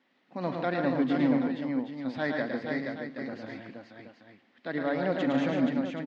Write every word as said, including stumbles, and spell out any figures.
この二人の婦人を支えてあげてください。二人は命の書に